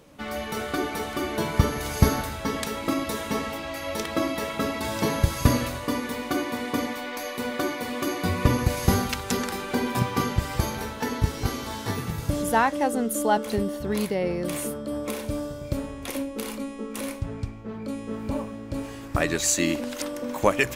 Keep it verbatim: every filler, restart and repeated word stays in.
Zach hasn't slept in three days. I just see quite a